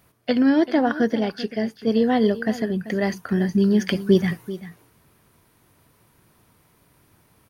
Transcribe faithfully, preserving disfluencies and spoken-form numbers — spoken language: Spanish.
El nuevo trabajo de las chicas deriva a locas aventuras con los niños que cuidan.